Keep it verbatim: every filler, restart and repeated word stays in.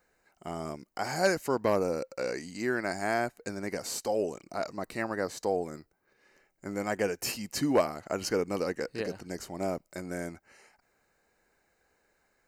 Um, I had it for about a, a year and a half, and then it got stolen. I, my camera got stolen, and then I got a T two I. I just got another. I got, yeah. I got the next one up, and then